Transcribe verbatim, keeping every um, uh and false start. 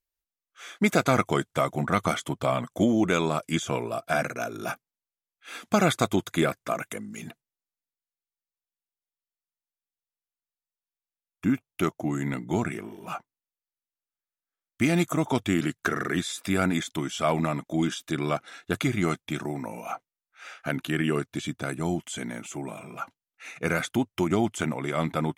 Mitä tarkoittaa, kun rakastutaan kuudella isolla ärrällä? Parasta tutkia tarkemmin. Tyttö kuin gorilla. Pieni krokotiili Christian istui saunan kuistilla ja kirjoitti runoa. Hän kirjoitti sitä joutsenen sulalla. Eräs tuttu joutsen oli antanut